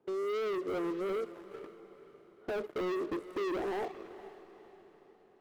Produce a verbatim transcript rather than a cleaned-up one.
Hopefully you can see that.